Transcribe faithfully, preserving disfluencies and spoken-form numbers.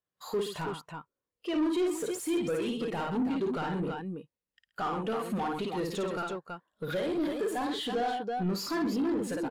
خوش تھا کہ مجھے سب سے بڑی کتابوں کی دکان میں کاؤنٹ آف مونٹی کرسٹو کا غیر اختصار شدہ نسخہ نہیں مل سکا۔